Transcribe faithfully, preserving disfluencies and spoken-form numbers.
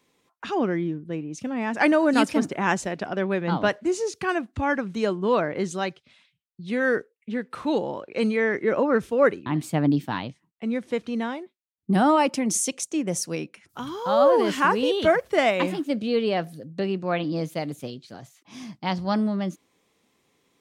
How old are you, ladies? Can I ask? I know we're not you supposed can... to ask that to other women, oh. but this is kind of part of the allure is like, you're you're cool and you're you're over forty. I'm seventy-five. And you're fifty-nine? No, I turned sixty this week. Oh, oh this happy week. birthday. I think the beauty of boogie boarding is that it's ageless. As one woman